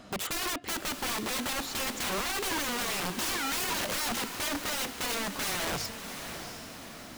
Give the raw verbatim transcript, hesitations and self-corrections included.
I'm trying to pick up on Lego sets and running around. They're not age-appropriate photographs.